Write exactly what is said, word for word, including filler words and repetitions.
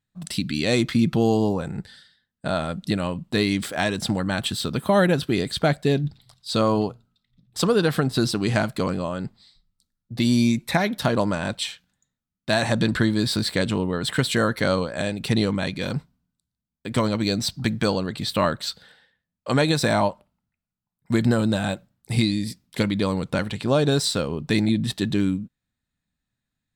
T B A people, and uh, you know, they've added some more matches to the card as we expected. So some of the differences that we have going on, the tag title match that had been previously scheduled, where it was Chris Jericho and Kenny Omega going up against Big Bill and Ricky Starks. Omega's out. We've known that he's going to be dealing with diverticulitis, so they needed to do